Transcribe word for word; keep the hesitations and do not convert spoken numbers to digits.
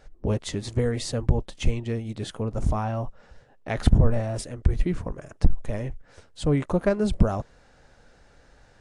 which is very simple to change it. You just go to the file, export as M P three format. Okay, so you click on this browse.